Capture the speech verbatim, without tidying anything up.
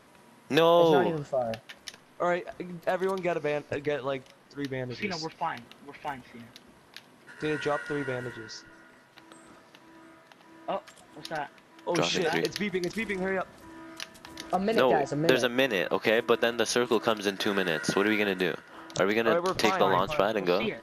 No. It's not even far. All right, everyone get a band. Get like three bandages. Cena, we're fine. We're fine, Cena. Dude, drop three bandages. Oh, what's that? Oh drop shit! It. It's beeping. It's beeping. Hurry up. A minute, no, guys. A minute. There's a minute, okay, but then the circle comes in two minutes. What are we gonna do? Are we gonna right, take fine, the launch pad and we'll go?